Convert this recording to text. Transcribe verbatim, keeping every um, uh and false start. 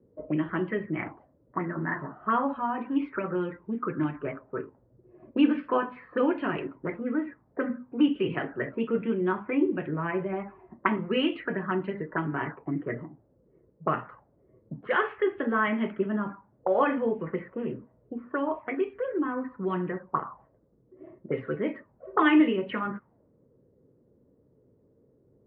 in a hunter's net, and no matter how hard he struggled, he could not get free. He was caught so tight that he was completely helpless. He could do nothing but lie there and wait for the hunter to come back and kill him. But just as the lion had given up all hope of escape, he saw a little mouse wander past. This was it. Finally a chance